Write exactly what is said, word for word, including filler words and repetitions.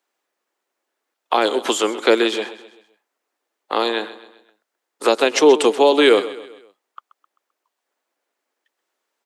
Aynen, upuzun bir kaleci. Aynen. Zaten çoğu topu alıyor.